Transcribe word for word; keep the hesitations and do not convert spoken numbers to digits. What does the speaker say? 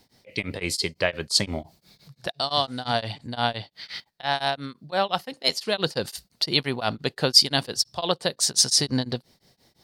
M P said David Seymour. Oh, no, no. Um, well, I think that's relative to everyone because, you know, if it's politics, it's a certain individual.